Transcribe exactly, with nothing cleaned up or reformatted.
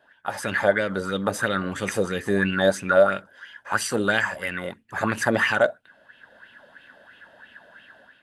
احسن حاجه بالذات مثلا مسلسل زي سيد الناس ده، حاسه اللي يعني محمد سامي حرق